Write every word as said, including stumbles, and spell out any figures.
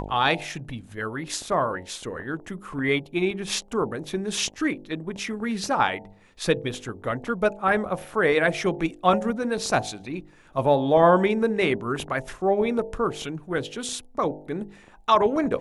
I should be very sorry, Sawyer, to create any disturbance in the street in which you reside, said Mister Gunter, but I'm afraid I shall be under the necessity of alarming the neighbors by throwing the person who has just spoken out a window.